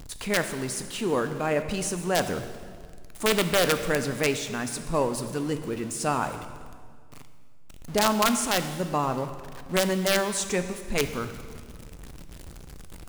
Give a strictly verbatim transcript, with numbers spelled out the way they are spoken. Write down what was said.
carefully secured by a piece of leather, for the better preservation, I suppose, of the liquid inside. Down one side of the bottle ran a narrow strip of paper.